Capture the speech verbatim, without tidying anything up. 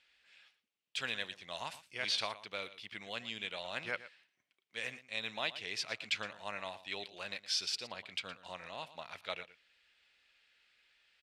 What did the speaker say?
turning everything off. Yes. We've talked about keeping one unit on. Yep. And, and in my case, I can turn on and off the old Lennox system. I can turn on and off. My, I've got it